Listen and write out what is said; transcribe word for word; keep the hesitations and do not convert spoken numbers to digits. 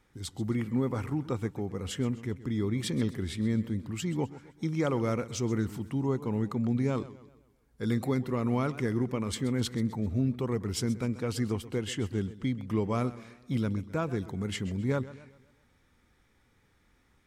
descubrir nuevas rutas de cooperación que prioricen el crecimiento inclusivo y dialogar sobre el futuro económico mundial. El encuentro anual, que agrupa naciones que en conjunto representan casi dos tercios del P I B global y la mitad del comercio mundial,